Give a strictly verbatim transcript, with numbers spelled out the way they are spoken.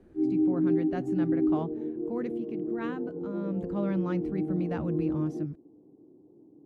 sixty-four hundred, that's the number to call. Gord, if you could grab um, the caller on line three for me, that would be awesome.